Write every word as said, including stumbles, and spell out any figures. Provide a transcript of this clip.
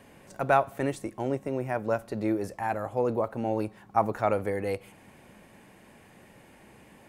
About finished. The only thing we have left to do is add our holy guacamole avocado verde.